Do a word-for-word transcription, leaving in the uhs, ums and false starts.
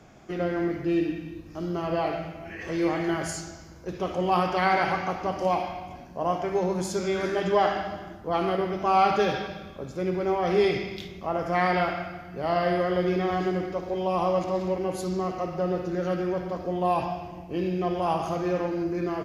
إلى يوم الدين. أما بعد، أيها الناس، اتقوا الله تعالى حق التقوى وراقبوه في السر والنجوى واعملوا بطاعته واجتنبوا نواهيه. قال تعالى: يا أيها الذين آمنوا اتقوا الله ولتنظر نفس ما قدمت لغد واتقوا الله إن الله خبير بما